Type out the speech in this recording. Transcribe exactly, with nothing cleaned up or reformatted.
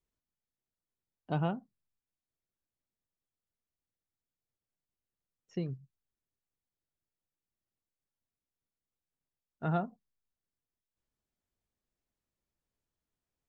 Aham, sim. Aham.